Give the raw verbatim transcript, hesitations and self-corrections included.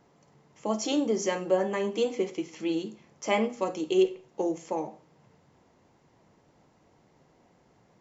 fourteen December nineteen fifty three ten forty eight O four